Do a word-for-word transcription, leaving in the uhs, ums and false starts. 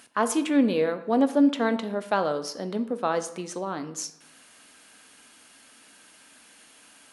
As he drew near, one of them turned to her fellows and improvised these lines.